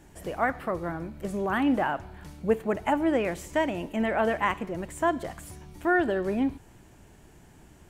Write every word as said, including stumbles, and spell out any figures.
The art program is lined up with whatever they are studying in their other academic subjects, further reinforcing